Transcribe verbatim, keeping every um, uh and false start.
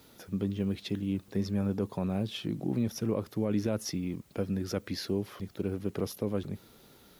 Będziemy chcieli tej zmiany dokonać, głównie w celu aktualizacji pewnych zapisów, niektóre wyprostować.